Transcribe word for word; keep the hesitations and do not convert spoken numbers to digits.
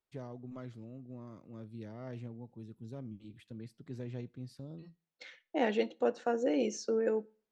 já algo mais longo, uma, uma viagem, alguma coisa com os amigos também, se tu quiser já ir pensando. É, a gente pode fazer isso. Eu